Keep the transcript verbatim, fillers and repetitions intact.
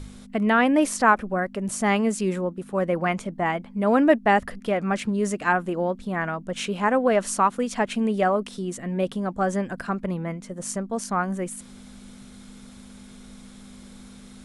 At nine they stopped work and sang as usual before they went to bed. No one but Beth could get much music out of the old piano, but she had a way of softly touching the yellow keys and making a pleasant accompaniment to the simple songs they sang.